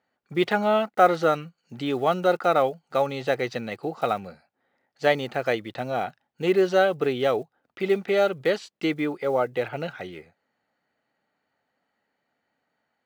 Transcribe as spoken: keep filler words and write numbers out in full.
बिथाङा टार्जान: दि वन्डार कारआव गावनि जागायजेन्नायखौ खालामो, जायनि थाखाय बिथाङा नै रोजा ब्रै आव फिल्मफेयार बेस्ट डेब्यू एवार्ड देरहानो हायो।